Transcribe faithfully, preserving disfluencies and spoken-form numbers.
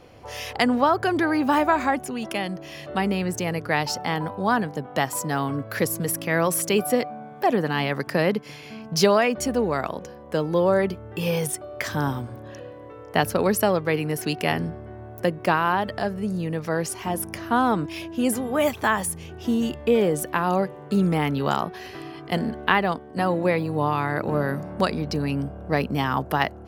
And welcome to Revive Our Hearts Weekend. My name is Dana Gresh, and one of the best-known Christmas carols states it better than I ever could. Joy to the world, the Lord is come. That's what we're celebrating this weekend. The God of the universe has come. He's with us. He is our Emmanuel. And I don't know where you are or what you're doing right now, but